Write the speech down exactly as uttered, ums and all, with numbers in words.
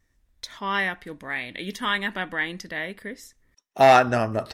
tie up your brain. Are you tying up our brain today, Chris? Uh, no, I'm not